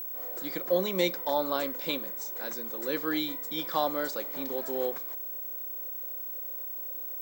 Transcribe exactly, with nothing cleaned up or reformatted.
You can only make online payments, as in delivery, e-commerce like Pinduoduo.